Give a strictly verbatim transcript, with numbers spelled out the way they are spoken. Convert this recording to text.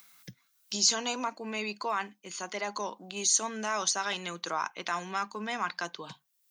Gizon-emakume bikoan, esaterako, gizon da osagai neutroa eta emakume markatua.